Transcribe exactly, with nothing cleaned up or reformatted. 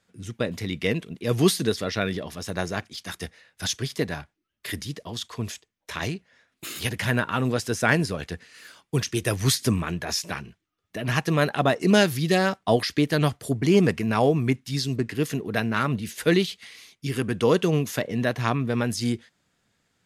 super intelligent und er wusste das wahrscheinlich auch, was er da sagt. Ich dachte, was spricht der da? Kreditauskunft Thai? Ich hatte keine Ahnung, was das sein sollte. Und später wusste man das dann. Dann hatte man aber immer wieder, auch später noch Probleme, genau mit diesen Begriffen oder Namen, die völlig ihre Bedeutung verändert haben, wenn man sie